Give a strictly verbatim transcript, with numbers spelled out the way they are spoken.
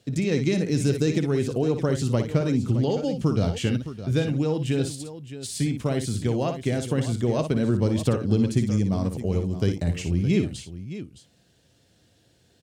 idea, again, is if they can raise oil prices by cutting global production, then we'll just see prices go up, gas prices go up, and everybody start limiting the amount of oil that they actually use.